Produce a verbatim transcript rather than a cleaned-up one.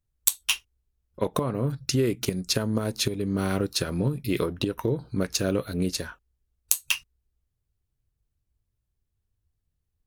Okono tye i kin cam ma Acholi maro camo i odiko macalo angica.